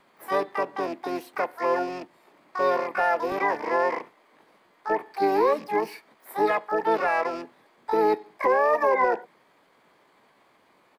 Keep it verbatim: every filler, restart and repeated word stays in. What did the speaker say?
Z Dentista fue un verdadero error, porque ellos se apoderaron de todo lo